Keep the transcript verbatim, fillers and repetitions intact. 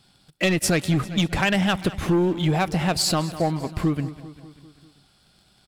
And it's like you, you kind of have to prove, you have to have some form of a proven